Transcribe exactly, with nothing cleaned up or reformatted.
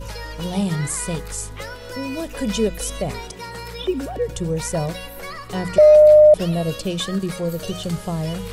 Land sakes, what could you expect? She muttered to herself after her meditation before the kitchen fire.